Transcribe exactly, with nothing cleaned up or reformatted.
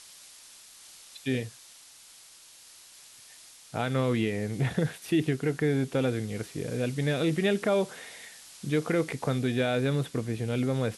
Sí. Ah, no, bien. Sí, yo creo que de todas las universidades. Al final, al fin y al cabo, yo creo que cuando ya seamos profesionales vamos a